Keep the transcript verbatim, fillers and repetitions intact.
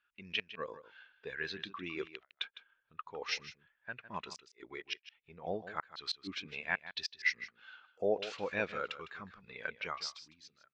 In general, there is a degree of tact and caution and modesty which, in all kinds of scrutiny and decision, ought for ever to accompany a just reasoner.